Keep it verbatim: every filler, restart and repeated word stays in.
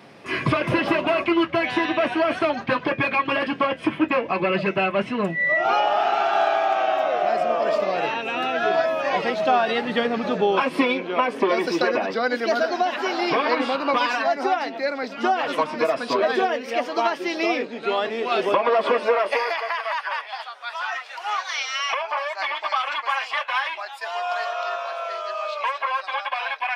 Só que você chegou aqui no tanque cheio de vacilação. Tentou pegar a mulher de dote e se fudeu. Agora já dá vacilão. Mais uma pra história. Essa historinha do Johnny é muito boa. Assim, mas essa história do Johnny, ele manda... Ele manda uma vacilar no round inteiro, mas... Johnny, considerações. Johnny, esqueceu do vacilinho. Vamos às considerações. Vamos pro outro, muito barulho para Jedi. Pode ser, vamos pra ele, porque ele pode perder uma chance. Vamos pro outro, muito barulho para